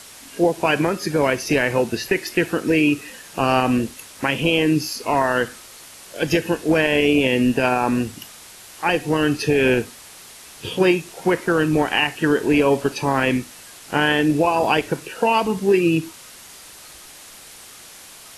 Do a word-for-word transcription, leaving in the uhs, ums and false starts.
four or five months ago, I see I hold the sticks differently. Um, my hands are a different way, and um, I've learned to play quicker and more accurately over time. And while I could probably